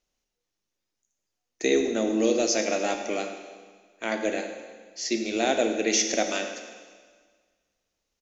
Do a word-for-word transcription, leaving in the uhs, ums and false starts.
Té una olor desagradable, agra, similar al greix cremat.